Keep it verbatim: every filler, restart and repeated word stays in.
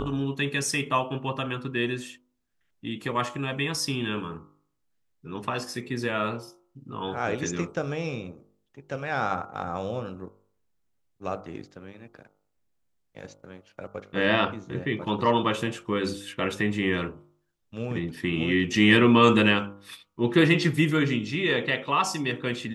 todo mundo tem que aceitar o comportamento deles e que eu acho que não é bem assim, né, mano? Não faz o que você quiser, não, Ah, eles têm entendeu? também, tem também a, a ONU do lado deles também, né, cara? Essa também, os caras podem fazer o que É, quiser, enfim, pode fazer controlam bastante coisas. Os caras têm dinheiro. muito, Enfim, e muito dinheiro dinheiro. manda, né? O que a gente vive hoje em dia é que a classe mercantil